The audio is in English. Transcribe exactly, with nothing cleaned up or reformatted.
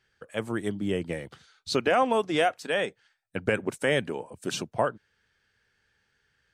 for every N B A game. So download the app today and bet with FanDuel, official partner.